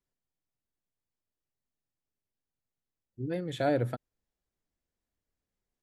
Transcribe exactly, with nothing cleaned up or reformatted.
والله مش عارف.